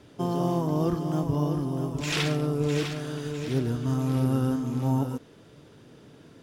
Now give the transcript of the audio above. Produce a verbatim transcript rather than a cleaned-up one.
نبار نبشر